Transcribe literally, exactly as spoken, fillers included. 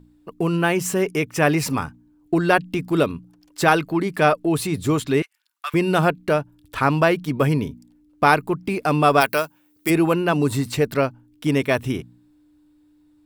उन्नाइस सय एकचालिसमा उल्लाट्टिकुलम, चालकुडीका ओसी जोसले अविन्हट्ट थाम्बाईकी बहिनी पारकुट्टी अम्माबाट पेरुवन्नामुझी क्षेत्र किनेका थिए।